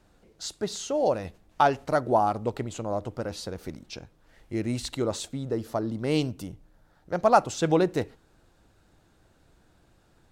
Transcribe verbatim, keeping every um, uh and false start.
spessore al traguardo che mi sono dato per essere felice. Il rischio, la sfida, i fallimenti. Abbiamo parlato, se volete,